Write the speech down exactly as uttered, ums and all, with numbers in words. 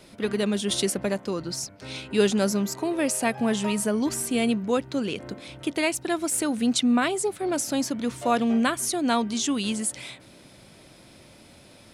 Programa Justiça para Todos. E hoje nós vamos conversar com a juíza Luciane Bortoleto, que traz para você, ouvinte, mais informações sobre o Fórum Nacional de Juízes